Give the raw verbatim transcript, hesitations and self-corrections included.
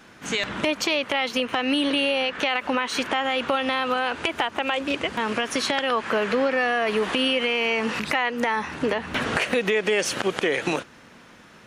Pe cei tragi din familie, chiar acum și tata e bolnavă, pe tata mai bine. Îmbrățișare, o căldură, iubire, ca, da, da. Cât de des putem.